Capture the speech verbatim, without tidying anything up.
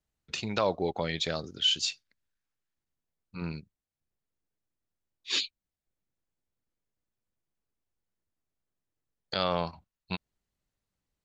听到过关于这样子的事情。嗯啊